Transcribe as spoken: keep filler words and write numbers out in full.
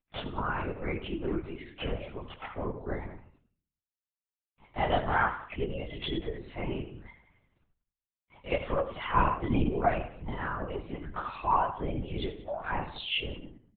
to my regularly scheduled program and I'm asking you to do the same. If what's happening right now isn't causing you to question